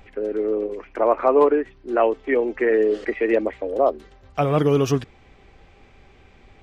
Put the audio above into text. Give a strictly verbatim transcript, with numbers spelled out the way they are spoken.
de los trabajadores la opción que, que sería más favorable. A lo largo de los últimos